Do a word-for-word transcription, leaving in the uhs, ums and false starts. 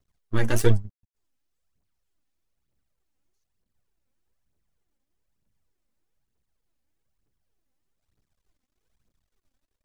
Como é que tá seu dia?